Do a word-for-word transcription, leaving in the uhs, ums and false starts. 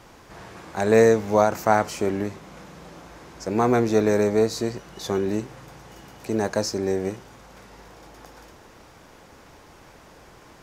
aller voir Fab chez lui. C'est moi-même, je l'ai réveillé sur son lit, qui n'a qu'à se lever.